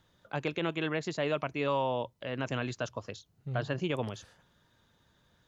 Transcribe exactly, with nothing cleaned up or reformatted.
aquel que no quiere el Brexit se ha ido al Partido eh, Nacionalista Escocés. Tan mm. sencillo como es.